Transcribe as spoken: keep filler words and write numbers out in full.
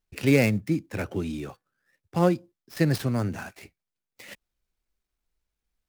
clienti, tra cui io. Poi se ne sono andati.